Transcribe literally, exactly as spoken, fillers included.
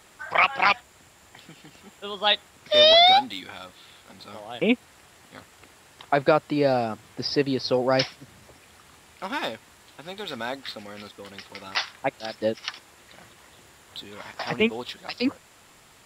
Prop, prop. It was like... Okay, what gun do you have, Enzo? Me? Yeah. I've got the, uh, the Civvy assault rifle. Oh, hey. I think there's a mag somewhere in this building for that. I grabbed it. Okay. So, how I many think, bullets you got I think, for it?